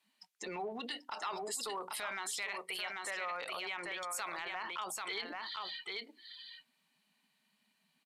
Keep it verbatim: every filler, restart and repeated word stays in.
mod, att alltid stå upp för mänskliga rättigheter och, och jämlikt samhälle, alltid, alltid.